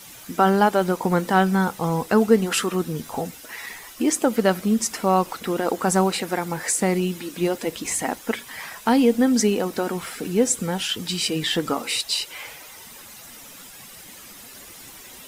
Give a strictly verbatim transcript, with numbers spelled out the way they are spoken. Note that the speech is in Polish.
Ballada dokumentalna o Eugeniuszu Rudniku. Jest to wydawnictwo, które ukazało się w ramach serii Biblioteki Sepr, a jednym z jej autorów jest nasz dzisiejszy gość.